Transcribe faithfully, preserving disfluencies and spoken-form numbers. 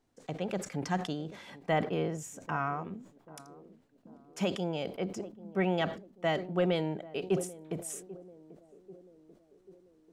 I think it's Kentucky, that is um, taking it, it, bringing up that women, it's, it's